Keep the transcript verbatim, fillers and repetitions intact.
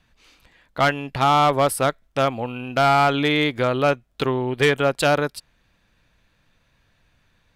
कंठावसक्त Mundali गलद्रुधिरचर्च